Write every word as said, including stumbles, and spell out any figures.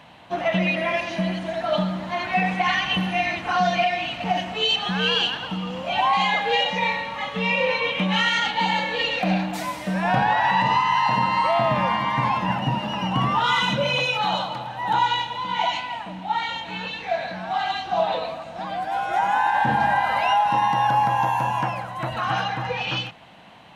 Everybody direction in the circle, and we're standing here in solidarity because we believe in a better future, and we're here to demand a better future. One people, one flag, one future, one choice. The power change.